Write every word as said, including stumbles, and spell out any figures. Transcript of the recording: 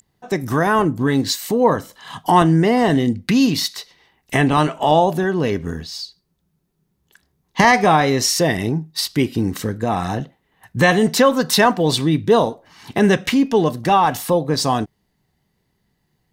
the ground brings forth, on man and beast, and on all their labors. Haggai is saying, speaking for God, that until the temple's rebuilt and the people of God focus on